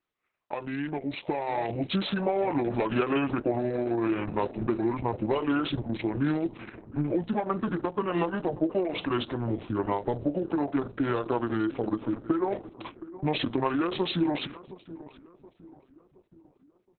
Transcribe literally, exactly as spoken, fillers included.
A mí me gusta muchísimo los labiales de, color, de colores naturales, incluso nude. Últimamente que tapen el labio tampoco os creéis que me emociona, tampoco creo que, que acabe de favorecer, pero no sé, tonalidades así rositas.